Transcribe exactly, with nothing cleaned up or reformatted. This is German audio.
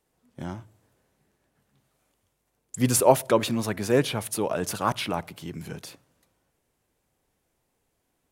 Ja? Wie das oft, glaube ich, in unserer Gesellschaft so als Ratschlag gegeben wird.